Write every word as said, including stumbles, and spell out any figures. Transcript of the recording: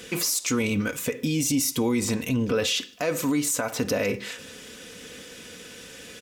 live stream for Easy Stories in English every Saturday.